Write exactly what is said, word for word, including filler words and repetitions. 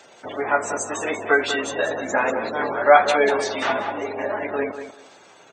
We have some specific brochures that are designed for actuarial students, particularly